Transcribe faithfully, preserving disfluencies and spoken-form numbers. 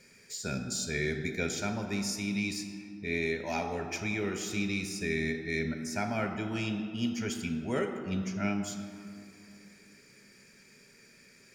Sense uh, because some of these cities, uh, our trio cities, uh, um, some are doing interesting work in terms